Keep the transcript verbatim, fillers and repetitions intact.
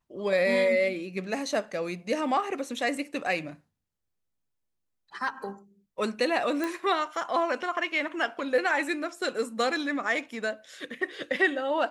امم. ويجيب لها شبكة ويديها مهر بس مش عايز يكتب قايمة. حقه. قلت لها قلت لها حق- اه قلت لها حضرتك يعني احنا كلنا عايزين نفس الاصدار اللي معاكي ده اللي هو